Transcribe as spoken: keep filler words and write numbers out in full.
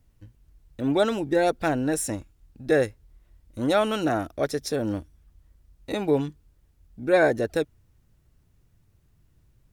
Mboa no mu biara pan ne se dɛ nyaw no na ɔkyekyere no. Mbom, bere a gyata